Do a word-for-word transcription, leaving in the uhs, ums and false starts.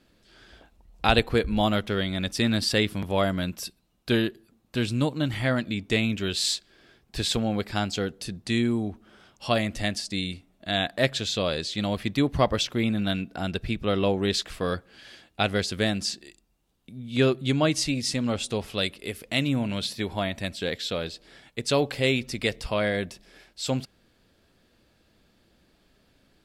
adequate monitoring and it's in a safe environment, there there's nothing inherently dangerous to someone with cancer to do high intensity uh, exercise. You know, if you do proper screening and, and the people are low risk for adverse events, you you might see similar stuff. Like if anyone was to do high intensity exercise, it's okay to get tired. Some